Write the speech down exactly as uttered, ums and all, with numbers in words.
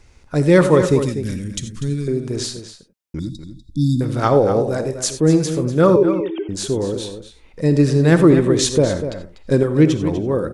I therefore think it better to prelude this avowal that it springs from no source and is in every respect an original work.